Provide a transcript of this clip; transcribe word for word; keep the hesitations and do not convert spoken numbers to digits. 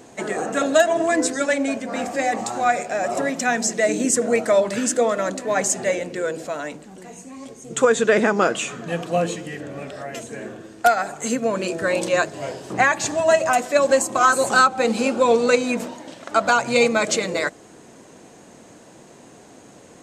The little ones really need to be fed twice, uh, three times a day. He's a week old. He's going on twice a day and doing fine. Twice a day, how much? Then plus you give him a little grain too. Uh, he won't eat grain yet. Actually, I fill this bottle up and he will leave about yay much in there.